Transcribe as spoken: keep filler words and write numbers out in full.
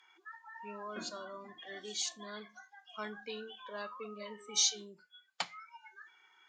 revolves around traditional hunting, trapping, and fishing.